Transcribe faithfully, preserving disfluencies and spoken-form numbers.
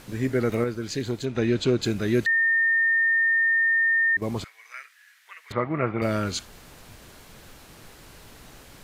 Participen a través del seis ochenta y ocho, ochenta y ocho. Vamos a abordar, bueno, pues algunas de las